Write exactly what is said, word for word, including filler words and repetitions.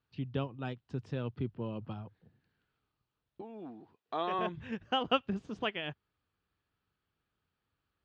you don't like to tell people about? Ooh, um, I love this. It's like a